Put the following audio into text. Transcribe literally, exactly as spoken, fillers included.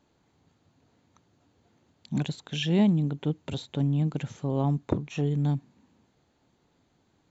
расскажи анекдот про сто негров и лампу джина